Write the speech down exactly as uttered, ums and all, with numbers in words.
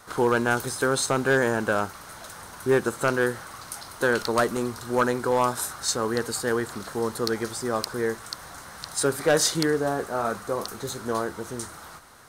cool right now because there was thunder, and uh, we had the thunder, the, the lightning warning go off, so we had to stay away from the pool until they give us the all clear. So if you guys hear that, uh, don't just ignore it. Nothing,